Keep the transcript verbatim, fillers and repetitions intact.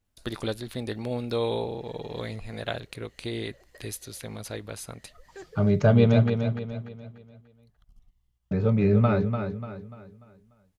películas del fin del mundo o en general, creo que de estos temas hay bastante. A mí también me encanta de zombies, es más,